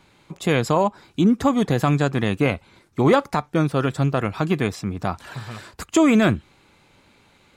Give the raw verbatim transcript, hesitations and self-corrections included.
업체에서 인터뷰 대상자들에게 요약 답변서를 전달을 하기도 했습니다. 특조위는